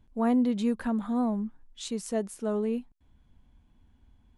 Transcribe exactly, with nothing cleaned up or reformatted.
"When did you come home?" she said slowly.